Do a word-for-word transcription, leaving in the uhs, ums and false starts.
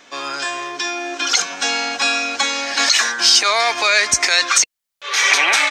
Your words cut